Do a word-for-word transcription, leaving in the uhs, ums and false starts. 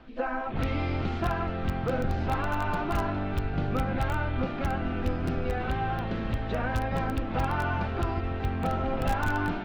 Tak bisa bersama menaklukkan dunia. Jangan takut melangkah.